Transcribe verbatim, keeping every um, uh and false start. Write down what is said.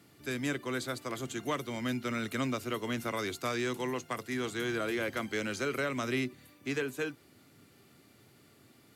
Este miércoles hasta las ocho y cuarto, momento en el que en Onda Cero comienza Radio Estadio con los partidos de hoy de la Liga de Campeones del Real Madrid y del Celta.